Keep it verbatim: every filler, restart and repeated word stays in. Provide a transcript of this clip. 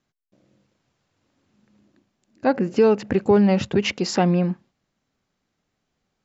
как сделать прикольные штучки самим